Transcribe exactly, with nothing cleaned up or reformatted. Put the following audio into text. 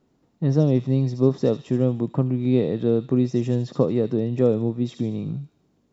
and some evenings both sets of children would congregate at the police station's courtyard to enjoy a movie screening